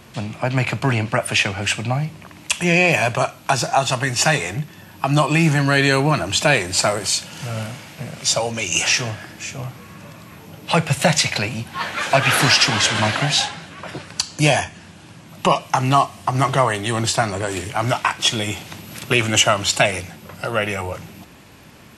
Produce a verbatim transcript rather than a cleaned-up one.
And I'd make a brilliant breakfast show host, wouldn't I? Yeah, yeah, yeah, but as, as I've been saying, I'm not leaving Radio One, I'm staying, so it's... Uh, yeah. It's all me. Sure, sure. Hypothetically, I'd be first choice, wouldn't I, Chris? Yeah, but I'm not, I'm not going, you understand that, don't you? I'm not actually leaving the show, I'm staying at Radio One.